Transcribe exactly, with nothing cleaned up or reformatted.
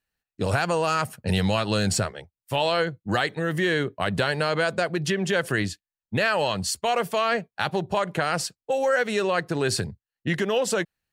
You'll have a laugh and you might learn something. Follow, rate and review. I don't know about that with Jim Jeffries. Now on Spotify, Apple Podcasts, or wherever you like to listen. You can also